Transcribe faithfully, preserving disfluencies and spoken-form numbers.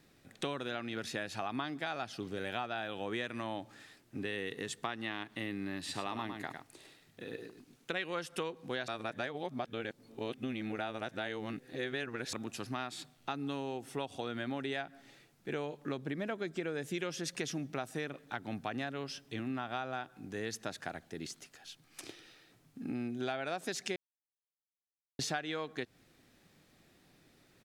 rector de la Universidad de Salamanca, la subdelegada del Gobierno de España en Salamanca. Eh, traigo esto, voy a ver muchos más, ando flojo de memoria, pero lo primero que quiero deciros es que es un placer acompañaros en una gala de estas características. La verdad es que es necesario que